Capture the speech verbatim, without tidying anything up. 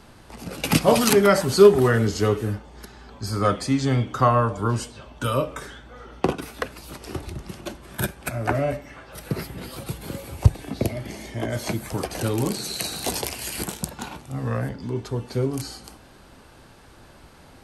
Hopefully they got some silverware in this joker. This is artesian carved roast duck. All right. Okay, I see tortillas. All right, little tortillas.